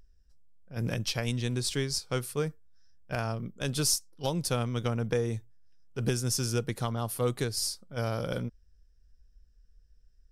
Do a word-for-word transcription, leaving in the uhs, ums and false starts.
and, and change industries, hopefully. Um, and just long term are going to be the businesses that become our focus. Uh, and